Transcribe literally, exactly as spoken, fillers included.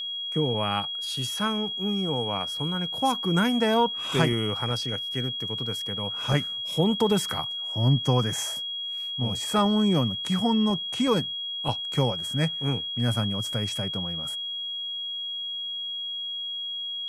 今日は資産運用はそんなに怖くないんだよっていう話が聞けるってことですけど、はい、本当ですか？本当です。もう資産運用の基本の木をあ今日はですね、うん、皆さんにお伝えしたいと思います。